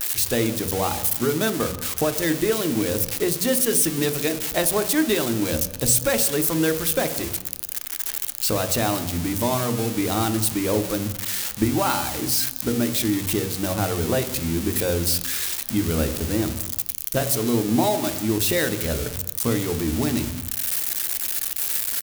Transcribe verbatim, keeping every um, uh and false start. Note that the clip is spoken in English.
stage of life. Remember, what they're dealing with is just as significant as what you're dealing with, especially from their perspective. So I challenge you, be vulnerable, be honest, be open, be wise, but make sure your kids know how to relate to you because you relate to them. That's a little moment you'll share together where you'll be winning.